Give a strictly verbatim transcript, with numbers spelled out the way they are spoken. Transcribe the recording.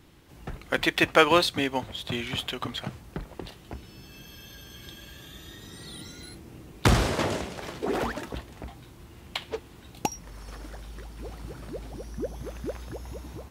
Elle était peut-être pas grosse, mais bon, c'était juste comme ça.